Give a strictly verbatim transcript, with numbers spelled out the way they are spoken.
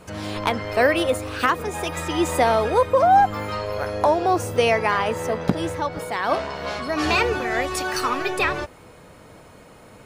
And thirty is half of sixty, so whoop whoop. We're almost there, guys, so please help us out. Remember to comment down